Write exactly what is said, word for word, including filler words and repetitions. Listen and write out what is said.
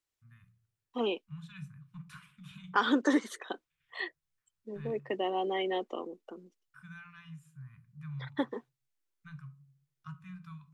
はい。面白いですね、本当に。あ、本当ですか。すごいくだらないなとは思ったんです。くだらないですね。でも、なんか、当てると